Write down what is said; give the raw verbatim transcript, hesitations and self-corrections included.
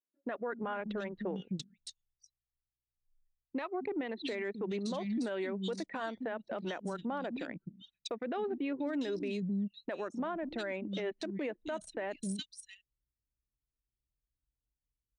Network monitoring tools. Network administrators will be most familiar with the concept of network monitoring. But for those of you who are newbies, network monitoring is simply a subset